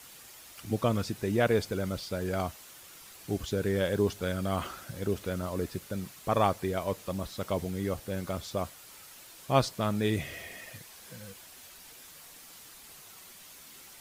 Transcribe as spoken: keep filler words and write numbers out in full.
mukana sitten järjestelemässä ja upseerien edustajana, edustajana olit sitten paraatia ottamassa kaupunginjohtajan kanssa vastaan, niin